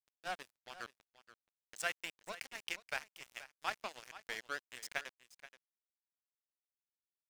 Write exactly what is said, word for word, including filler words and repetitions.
That is wonderful. Wonderful. As I think, what can I get back? My follow-him favorite is kind of, is kind of